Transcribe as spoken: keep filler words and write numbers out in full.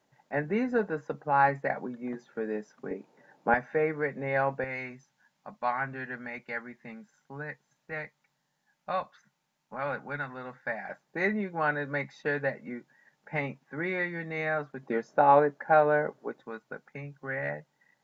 And these are the supplies that we used for this week. My favorite nail base, a bonder to make everything slick, stick. Oops, well, it went a little fast. Then you want to make sure that you paint three of your nails with your solid color, which was the pink red.